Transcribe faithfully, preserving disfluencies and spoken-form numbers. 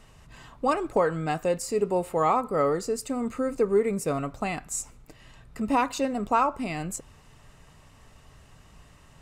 One important method suitable for all growers is to improve the rooting zone of plants. Compaction in plow pans